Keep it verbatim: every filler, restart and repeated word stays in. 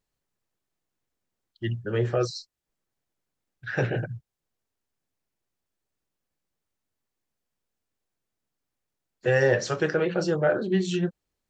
Ele também faz. É, só que ele também fazia vários vídeos de